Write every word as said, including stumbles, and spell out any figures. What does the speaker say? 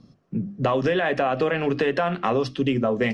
daudela eta datorren urteetan adosturik daude.